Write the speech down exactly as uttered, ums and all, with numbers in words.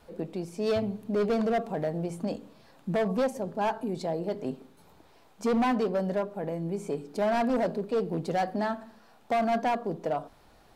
deputy CM Devendra ફડણવીસની ભવ્ય સભા યોજાઈ હતી, જેમાં દેવેન્દ્ર ફડણવીસે જણાવ્યું હતું કે ગુજરાતના પનોતા પુત્ર